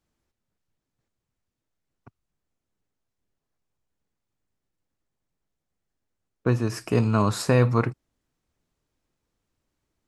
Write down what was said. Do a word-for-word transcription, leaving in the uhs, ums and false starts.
Pues es que no sé, porque